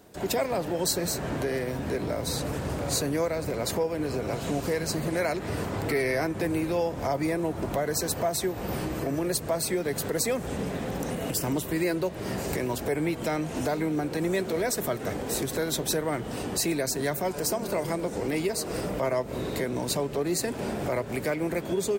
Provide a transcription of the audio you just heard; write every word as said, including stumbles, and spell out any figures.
Escuchar las voces de, de las señoras, de las jóvenes, de las mujeres en general, que han tenido a bien ocupar ese espacio como un espacio de expresión. Estamos pidiendo que nos permitan darle un mantenimiento. Le hace falta, si ustedes observan, sí le hace ya falta. Estamos trabajando con ellas para que nos autoricen para aplicarle un recurso.